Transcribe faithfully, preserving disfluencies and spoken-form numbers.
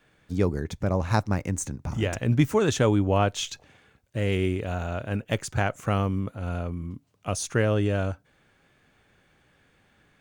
yogurt, but I'll have my Instant Pot. Yeah, and before the show, we watched a uh, an expat from um, Australia.